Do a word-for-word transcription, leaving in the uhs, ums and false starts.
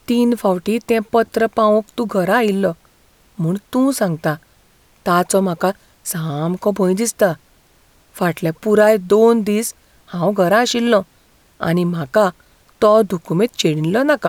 तीन फावटीं तें पत्र पावोवंक तूं घरा आयिल्लो म्हूण तूं सांगता ताचो म्हाका सामको भंय दिसता. फाटले पुराय दोन दीस हांव घरा आशिल्लों आनी म्हाका तो दुकुमेत शेणिल्लो नाका.